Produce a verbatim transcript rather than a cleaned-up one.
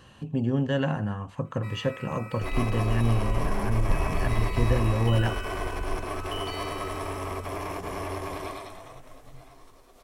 مية مليون ده لأ، أنا هافكّر بشكل أكبر جدًا يعني عن عن قبل كده، اللي هو لأ.